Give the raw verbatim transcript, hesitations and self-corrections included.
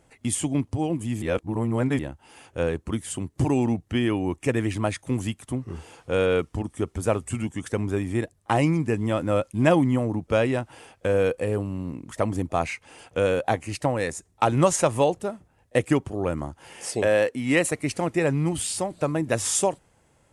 E segundo ponto, vivia por onde andaria. Uh, por isso sou um pró-europeu cada vez mais convicto, uh, porque apesar de tudo o que estamos a viver, ainda na, na União Europeia uh, é um, estamos em paz. Uh, a questão é essa. À nossa volta é que é o problema. Uh, e essa questão é ter a noção também da sorte